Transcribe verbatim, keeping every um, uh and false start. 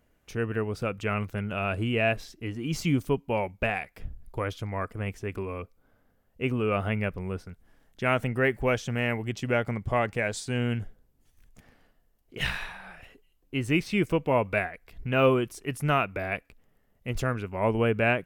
Tributor, what's up, Jonathan? Uh, he asks, is E C U football back? Question mark. Thanks, Igloo. Igloo, I'll hang up and listen. Jonathan, great question, man. We'll get you back on the podcast soon. Yeah. Is E C U football back? No, it's it's not back in terms of all the way back.